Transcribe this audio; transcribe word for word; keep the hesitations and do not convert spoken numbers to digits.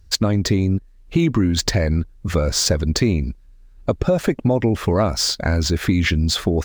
nineteen, Hebrews ten, verse seventeen. A perfect model for us, as Ephesians four